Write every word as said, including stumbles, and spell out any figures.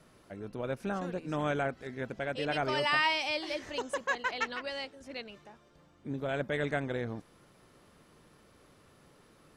Yo tú vas de flounder. No, el que te pega a ti la gaviota. Nicolás es el, el príncipe, el, el novio de Sirenita. Nicolás le pega el cangrejo.